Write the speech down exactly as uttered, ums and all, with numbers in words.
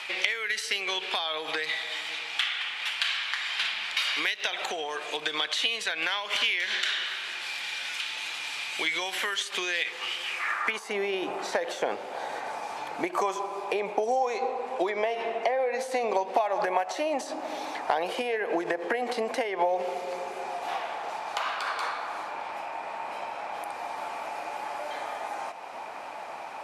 every single part of the metal core of the machines. And now here we go first to the P C B section, because in Pujuy we make every single part of the machines, and here with the printing table